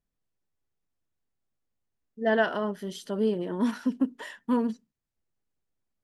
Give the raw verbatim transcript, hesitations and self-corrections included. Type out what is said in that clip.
لا لا اه مش طبيعي اه. هو